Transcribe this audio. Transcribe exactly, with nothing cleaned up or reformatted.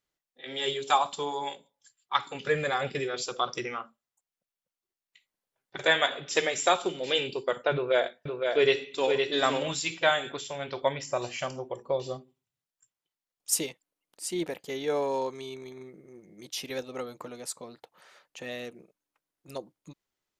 e mi ha aiutato a comprendere anche diverse parti di me. Per te ma- c'è mai stato un momento per te dove, dove tu hai detto, tu hai detto la musica in questo momento qua mi sta lasciando qualcosa? Sì, sì, perché io mi, mi- mi ci rivedo proprio in quello che ascolto. Cioè, no-